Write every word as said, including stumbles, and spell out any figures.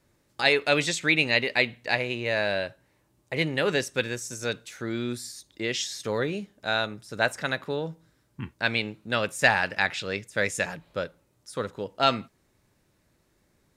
I, I was just reading. I did, I I uh, I didn't know this, but this is a true-ish story. Um, so that's kind of cool. Hmm. I mean, no, it's sad actually. It's very sad, but sort of cool. Um,